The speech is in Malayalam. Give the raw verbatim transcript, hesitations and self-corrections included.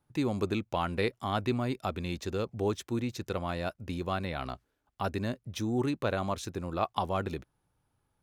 ത്തിയൊമ്പതിൽ പാണ്ഡെ ആദ്യമായി അഭിനയിച്ചത് ഭോജ്പുരി ചിത്രമായ ദീവാനയാണ്, അതിന് ജൂറി പരാമർശത്തിനുള്ള അവാർഡ് ലഭിച്ചു.